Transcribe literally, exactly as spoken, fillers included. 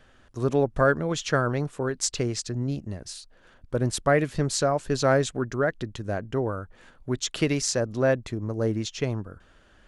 The little apartment was charming for its taste and neatness, but in spite of himself his eyes were directed to that door, which Kitty said led to Milady's chamber.